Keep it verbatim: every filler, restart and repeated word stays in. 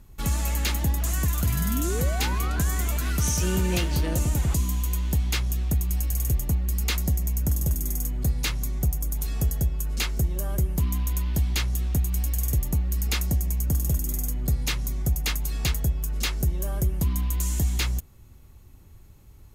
C major,